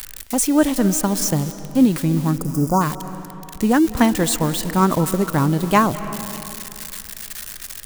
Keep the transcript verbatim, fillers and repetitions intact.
As he would have himself said, any greenhorn could do that. The young planter's horse had gone over the ground at a gallop.